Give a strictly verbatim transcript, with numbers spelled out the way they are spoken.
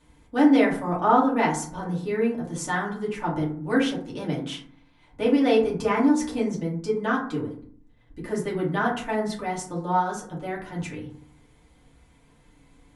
When therefore all the rest, upon the hearing of the sound of the trumpet, worshipped the image, they relate that Daniel's kinsmen did not do it, because they would not transgress the laws of their country.